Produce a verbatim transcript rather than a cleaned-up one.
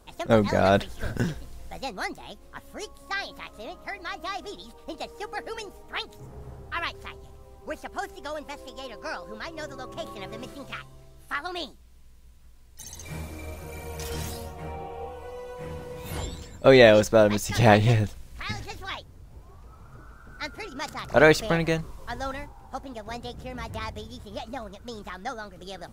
A simple oh god. But then one day, a freak science accident turned my diabetes into superhuman strength. Alright, Sidekick. We're supposed to go investigate a girl who might know the location of the missing cat. Follow me. Oh yeah, it was about a missing cat, yeah. How's this way? I'm pretty much like How do I sprint again? A loner, hoping to one day cure my diabetes and yet knowing it means I'll no longer be able to